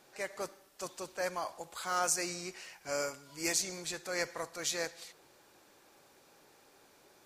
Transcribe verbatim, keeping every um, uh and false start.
jako toto téma obcházejí. Věřím, že to je proto, že